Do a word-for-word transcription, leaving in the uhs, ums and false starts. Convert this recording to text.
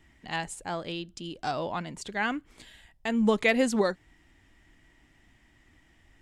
S L A D O on Instagram, and look at his work.